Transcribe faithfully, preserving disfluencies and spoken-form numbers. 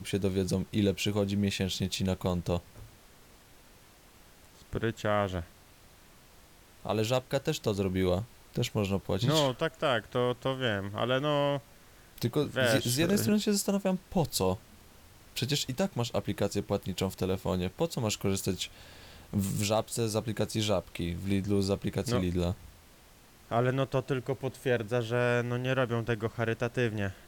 się dowiedzą, ile przychodzi miesięcznie ci na konto. Spryciarze. Ale Żabka też to zrobiła. Też można płacić. No, tak, tak, to, to wiem, ale no... Tylko wiesz, z, z jednej strony się zastanawiam, po co? Przecież i tak masz aplikację płatniczą w telefonie. Po co masz korzystać w, w Żabce z aplikacji Żabki, w Lidlu z aplikacji no, Lidla? Ale no to tylko potwierdza, że no nie robią tego charytatywnie.